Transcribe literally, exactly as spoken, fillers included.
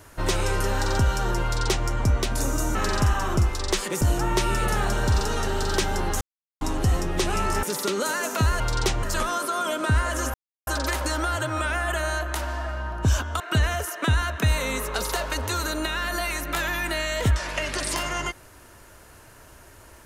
It's the life I chose, or am I just a victim of the murder? Oh, bless my peace, I'm stepping through the night like it's burning.